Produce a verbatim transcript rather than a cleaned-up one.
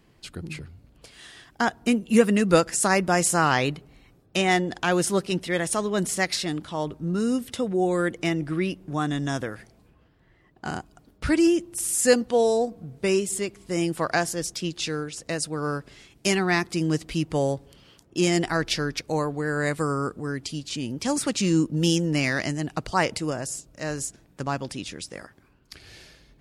Scripture. Uh, and you have a new book, Side by Side, and I was looking through it. I saw the one section called Move Toward and Greet One Another. Uh, pretty simple, basic thing for us as teachers as we're interacting with people in our church or wherever we're teaching. Tell us what you mean there and then apply it to us as the Bible teachers there.